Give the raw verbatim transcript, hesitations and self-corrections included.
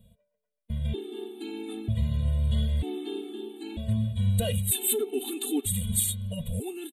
Tyd vir oggendgodsdiens op honderd